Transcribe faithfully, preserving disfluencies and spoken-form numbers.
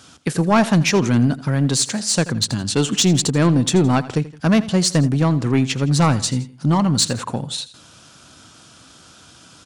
If the wife and children are in distressed circumstances, which seems to be only too likely, I may place them beyond the reach of anxiety, anonymously of course.